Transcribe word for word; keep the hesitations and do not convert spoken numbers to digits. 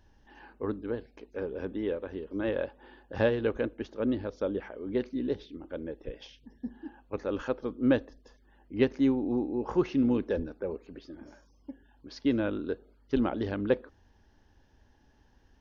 رد بالك هذه راهي غناية هاي لو كانت باش تغنيها صالحة، وقالت لي ليش ما غنيتهاش؟ قلت لها الخطر ماتت. قالت لي وخوش نموت أنا توا باش مسكينة الكلمة عليها ملك.